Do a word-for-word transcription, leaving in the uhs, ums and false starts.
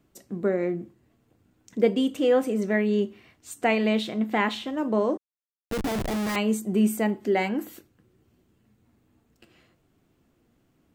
bird. The details is very stylish and fashionable. It has a nice decent length.